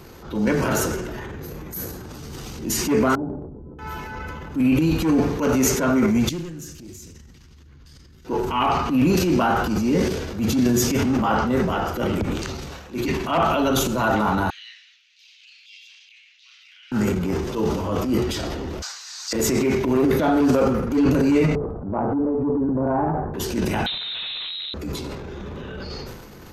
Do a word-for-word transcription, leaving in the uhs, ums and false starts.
तुम्हें भर सकता है। इसके बाद ईडी के ऊपर जिसका भी विजिलेंस केस है, तो आप ईडी की बात कीजिए, विजिलेंस की हम बाद में बात कर लेंगे। लेकिन अब अगर सुधार लाना देंगे तो बहुत ही अच्छा होगा। जैसे कि टोरेंट का बिल बिल भरिए, बाजू में जो बिल भरा है उसके ध्यान दीजिए।